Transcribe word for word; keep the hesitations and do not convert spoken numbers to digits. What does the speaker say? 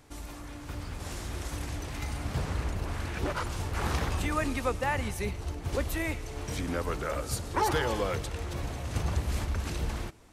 She wouldn't give up that easy, would she? She never does. Stay alert.